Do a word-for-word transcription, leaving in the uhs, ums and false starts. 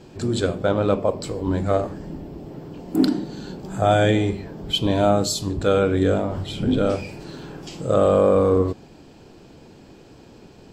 thuja, Pamela Patra, Megha, high, Sneha, Smita, Riya, Srija,